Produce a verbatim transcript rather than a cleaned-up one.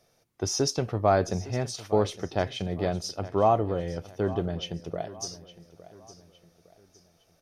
The system provides enhanced force protection against a broad array of third-dimension threats.